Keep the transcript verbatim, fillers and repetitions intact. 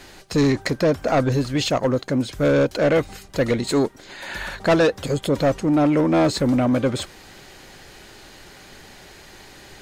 ትክተት ኣብ ህዝቢ ሻቅሎት ከም ዝፈጠረፍ ተገሊጹ ካለ ትሕዝቶታቱን ኣለውና ሰሙና መደብ